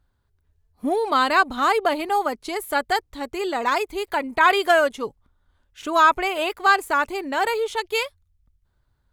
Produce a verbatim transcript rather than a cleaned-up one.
હું મારા ભાઈ બહેનો વચ્ચે સતત થતી લડાઈથી કંટાળી ગયો છું. શું આપણે એક વાર સાથે ન રહી શકીએ?